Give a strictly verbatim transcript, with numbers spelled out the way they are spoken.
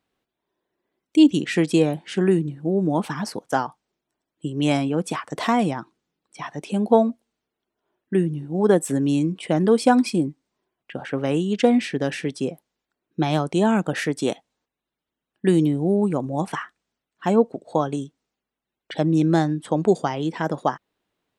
地底世界是绿女巫魔法所造，里面有假的太阳，假的天空。绿女巫的子民全都相信，这是唯一真实的世界，没有第二个世界。绿女巫有魔法，还有蛊惑力，臣民们从不怀疑她的话。